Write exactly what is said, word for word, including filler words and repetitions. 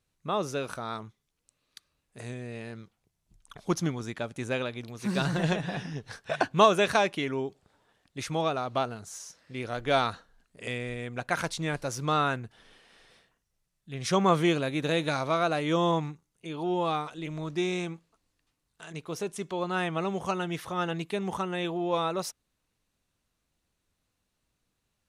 מה עוזר לך, חוץ ממוזיקה, ותיזהר להגיד מוזיקה, מה עוזר לך כאילו לשמור על הבלנס, להירגע, לקחת שנייה את הזמן, לנשום אוויר, להגיד, רגע, עבר על היום, אירוע, לימודים, אני כוסה ציפורניים, אני לא מוכן למבחן, אני כן מוכן לאירוע, לא...